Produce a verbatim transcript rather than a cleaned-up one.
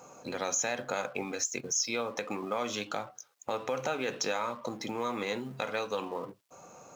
recerca i investigació tecnològica el porta a viatjar contínuament arreu del món.